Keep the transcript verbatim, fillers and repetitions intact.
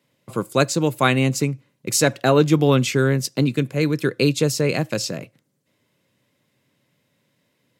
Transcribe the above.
For flexible financing, accept eligible insurance, and you can pay with your H S A F S A.